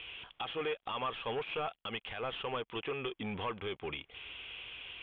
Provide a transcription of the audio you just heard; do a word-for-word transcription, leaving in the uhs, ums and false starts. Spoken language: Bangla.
আসলে আমার সমস্যা, আমি খেলার সময় প্রচন্ড ইনভলভড হয়ে পড়ি।